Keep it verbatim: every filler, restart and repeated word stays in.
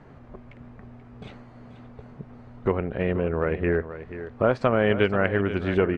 Go ahead and aim in right here. Last time I aimed in right here with the G W